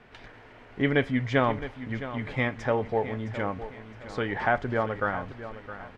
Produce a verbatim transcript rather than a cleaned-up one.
Even if you jump, you, you can't teleport when you jump, so you have to be on the ground.